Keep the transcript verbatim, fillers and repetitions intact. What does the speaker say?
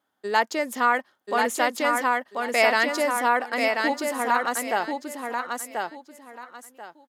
नाल्लाचें झाड, पणसाचें झाड, पेरांचें झाड आनी खूब झाडां आसता.